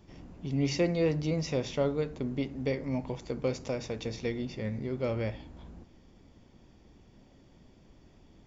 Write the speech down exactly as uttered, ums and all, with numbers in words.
in recent years jeans have struggled to beat back more comfortable styles such as leggings and yoga wear